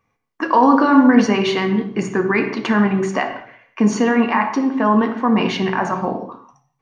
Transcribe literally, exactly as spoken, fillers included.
The oligomerization is the rate-determining step, considering actin filament formation as a whole.